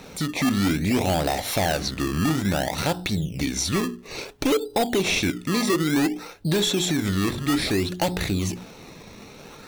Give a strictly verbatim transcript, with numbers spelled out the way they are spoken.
particulier durant la phase de mouvement rapide des yeux peut empêcher les animaux de se souvenir de choses apprises